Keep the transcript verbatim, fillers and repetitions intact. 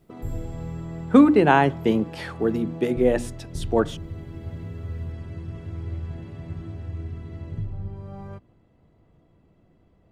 Who did I think were the biggest sports